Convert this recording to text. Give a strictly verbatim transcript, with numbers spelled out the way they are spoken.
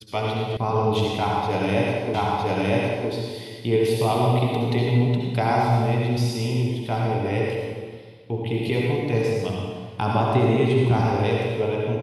Os pais não falam de carros elétricos, carros elétricos, e eles falam que estão tendo muito caso, né, de incêndio de carro elétrico. Porque que acontece, mano? A bateria de um carro elétrico ela é